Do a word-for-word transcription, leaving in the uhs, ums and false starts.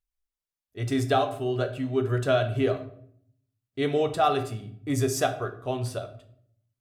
It is doubtful that you would return here. Immortality is a separate concept.